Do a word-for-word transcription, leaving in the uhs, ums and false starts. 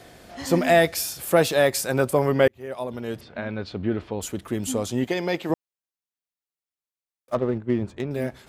some eggs, fresh eggs, and that one we make here alle minuut, and it's a beautiful sweet cream sauce. And you can make your other ingredients in there,